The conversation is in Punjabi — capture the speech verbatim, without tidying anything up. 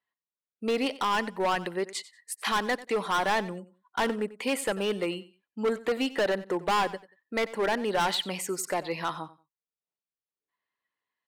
ਮੇਰੇ ਆਂਢ ਗੁਆਂਢ ਵਿੱਚ ਸਥਾਨਕ ਤਿਉਹਾਰਾਂ ਨੂੰ ਅਣਮਿੱਥੇ ਸਮੇਂ ਲਈ ਮੁਲਤਵੀ ਕਰਨ ਤੋਂ ਬਾਅਦ ਮੈਂ ਥੋੜ੍ਹਾ ਨਿਰਾਸ਼ ਮਹਿਸੂਸ ਕਰ ਰਿਹਾ ਹਾਂ।